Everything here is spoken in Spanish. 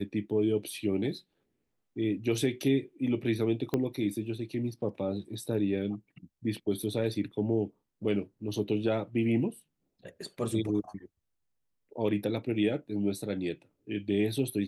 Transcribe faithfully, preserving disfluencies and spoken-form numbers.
tipo de opciones. Eh, yo sé que, y lo precisamente con lo que dices, yo sé que mis papás estarían dispuestos a decir como, bueno, nosotros ya vivimos, Es por eh, supuesto. ahorita la prioridad es nuestra nieta. Eh, de eso estoy